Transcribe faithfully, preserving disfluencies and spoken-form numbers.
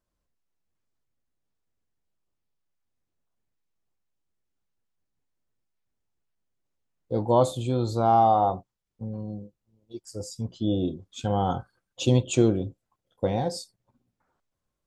Eu gosto de usar um mix assim que chama chimichurri. Conhece?